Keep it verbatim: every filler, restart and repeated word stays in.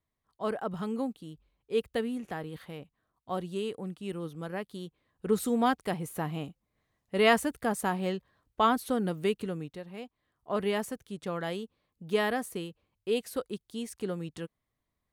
اور ابہنگوں کی ایک طویل تاریخ ہے اور یہ ان کی روزمرہ کی رسومات کا حصہ ہیں ریاست کا ساحل پانچ سو نوے کلومیٹر ہے اور ریاست کی چوڑائی گیارہ سے ایک سو اکیس کلومیٹر